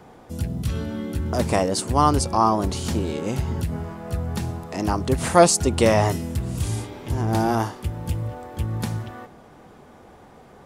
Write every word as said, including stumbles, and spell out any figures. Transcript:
Okay, there's one on this island here. And I'm depressed again. Uh...